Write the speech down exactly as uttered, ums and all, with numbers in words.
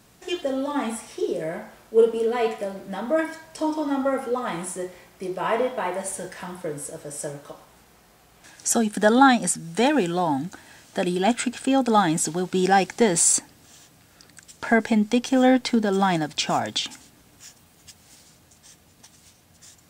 If the lines here would be like the number of, total number of lines divided by the circumference of a circle. So if the line is very long, the electric field lines will be like this, perpendicular to the line of charge.